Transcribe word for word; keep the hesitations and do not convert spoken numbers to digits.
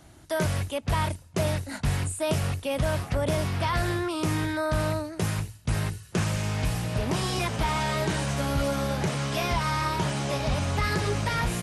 Que parte se quedó por el camino. Tenía tanto que darte, tantas